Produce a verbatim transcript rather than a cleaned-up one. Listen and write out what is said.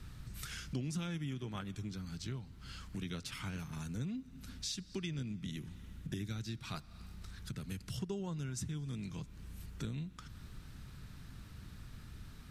농사의 비유도 많이 등장하죠. 우리가 잘 아는 씨 뿌리는 비유, 네 가지 밭, 그 다음에 포도원을 세우는 것 등